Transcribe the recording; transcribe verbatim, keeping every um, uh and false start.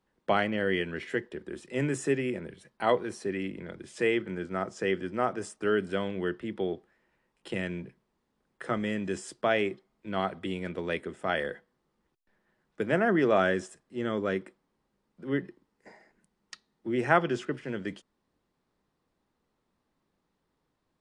binary and restrictive. There's in the city and there's out the city. You know, there's saved and there's not saved. There's not this third zone where people can come in despite not being in the lake of fire. But then I realized, you know, like we we have a description of the